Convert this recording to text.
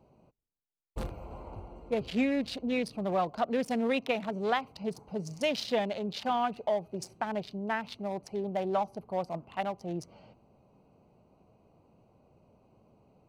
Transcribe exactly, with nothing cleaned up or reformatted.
Yeah, huge news from the World Cup. Luis Enrique has left his position in charge of the Spanish national team. They lost, of course, on penalties